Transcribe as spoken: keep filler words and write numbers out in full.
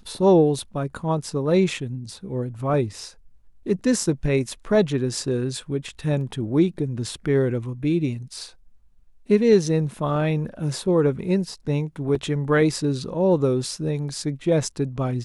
souls by consolations or advice. It dissipates prejudices which tend to weaken the spirit of obedience. It is, in fine, a sort of instinct which embraces all those things suggested by